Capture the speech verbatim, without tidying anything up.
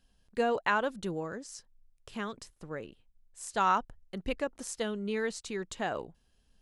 Go out of doors, count three, stop, and pick up the stone nearest to your toe.